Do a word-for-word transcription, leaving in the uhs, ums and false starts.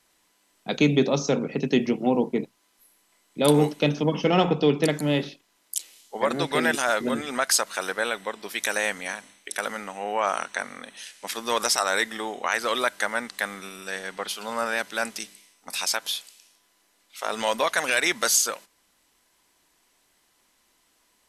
اكيد بيتاثر بحته الجمهور وكده. لو و- كان في برشلونه كنت قلت لك ماشي، كان وبرضه جون ممكن اله... جون يستخدمها. المكسب، خلي بالك برضه في كلام، يعني في كلام ان هو كان المفروض هو داس على رجله. وعايز اقول لك كمان كان ال- برشلونة ليها بلانتي ما اتحسبش، فالموضوع كان غريب. بس